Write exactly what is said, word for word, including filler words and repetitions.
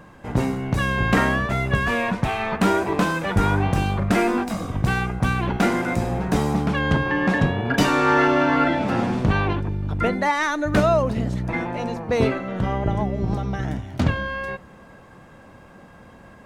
I've been down the road and it's been hard on my mind.